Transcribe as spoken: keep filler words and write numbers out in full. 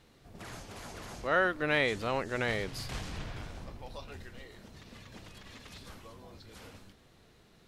Where are grenades? I want grenades. A whole lot of grenades.